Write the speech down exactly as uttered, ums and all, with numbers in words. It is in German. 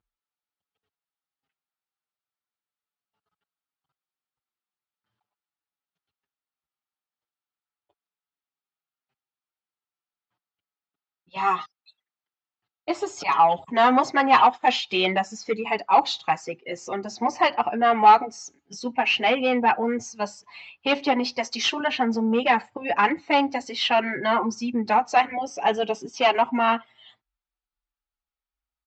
Ja, ist es ja auch, ne? Muss man ja auch verstehen, dass es für die halt auch stressig ist. Und das muss halt auch immer morgens super schnell gehen bei uns. Was hilft ja nicht, dass die Schule schon so mega früh anfängt, dass ich schon, ne, um sieben dort sein muss. Also das ist ja noch mal